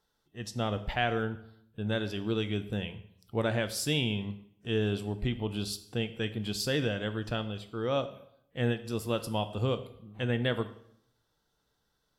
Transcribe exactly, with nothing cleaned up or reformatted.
it's not a pattern, then that is a really good thing. What I have seen is where people just think they can just say that every time they screw up, and it just lets them off the hook, and they never